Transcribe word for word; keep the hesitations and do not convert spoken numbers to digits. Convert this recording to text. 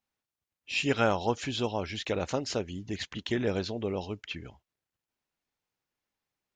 Shearer refusera jusqu'à la fin de sa vie d'expliquer les raisons de leur rupture.